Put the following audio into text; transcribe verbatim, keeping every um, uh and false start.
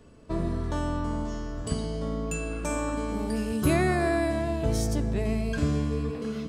We used to be.